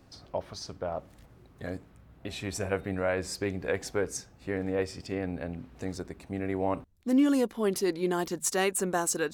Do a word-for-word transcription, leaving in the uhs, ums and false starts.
office about, you know, issues that have been raised, speaking to experts here in the A C T and, and things that the community want. The newly appointed United States Ambassador